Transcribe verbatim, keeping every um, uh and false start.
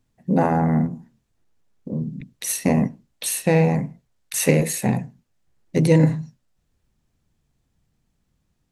No, sì, sì, sì, sì. E di un-